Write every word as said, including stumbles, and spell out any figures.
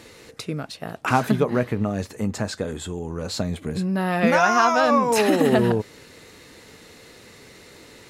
too much yet. Have you got recognised in Tesco's or uh, Sainsbury's? No, no, I haven't.